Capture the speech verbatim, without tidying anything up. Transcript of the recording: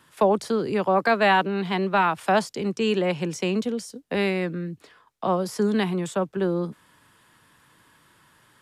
fortid i rockerverdenen. Han var først en del af Hells Angels, øh, og siden er han jo så blevet